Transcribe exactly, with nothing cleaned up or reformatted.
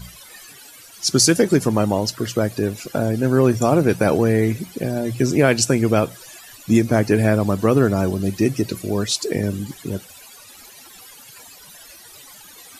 specifically from my mom's perspective, I never really thought of it that way because, uh, you know, I just think about the impact it had on my brother and I when they did get divorced. And, you know,